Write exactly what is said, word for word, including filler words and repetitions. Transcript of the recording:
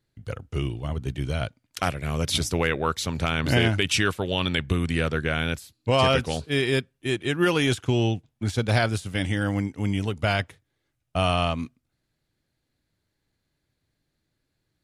You better boo. Why would they do that? I don't know. That's just the way it works sometimes. Yeah. They, they cheer for one and they boo the other guy. That's well, typical. It, it it really is cool, we said, to have this event here. And when, when you look back, um,